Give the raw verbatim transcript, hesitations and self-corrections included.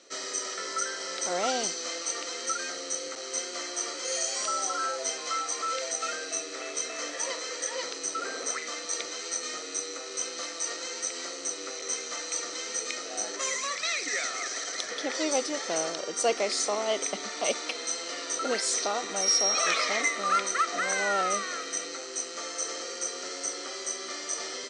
Hooray! I can't believe I did that. It's like I saw it and like I'm gonna stop myself or something. I don't know why.